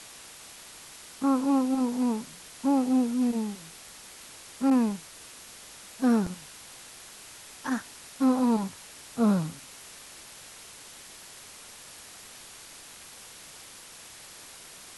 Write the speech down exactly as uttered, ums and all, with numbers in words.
うんうんうんうん。うんうんうん。うん。うん。あ、うんうん。うん。